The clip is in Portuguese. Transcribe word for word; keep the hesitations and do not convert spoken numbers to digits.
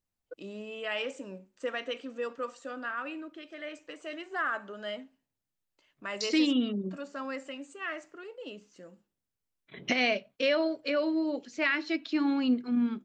E aí, assim, você vai ter que ver o profissional e no que que ele é especializado, né? Mas esses Sim. outros são essenciais para o início. É, eu, eu, você acha que um, um,